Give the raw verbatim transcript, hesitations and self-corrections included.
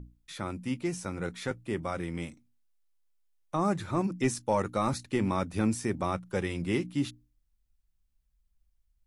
शांति के संरक्षक के बारे में आज हम इस पॉडकास्ट के माध्यम से बात करेंगे कि